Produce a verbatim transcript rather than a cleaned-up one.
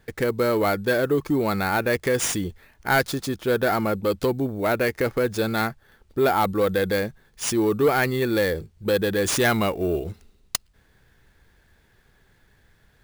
ke be wòade eɖokui wɔna aɖeke si atsi tsitre ɖe amegbetɔ bubu aɖeke ƒe dzena kple ablɔɖeɖe si wòɖo anyi le gbeɖeɖe sia me o.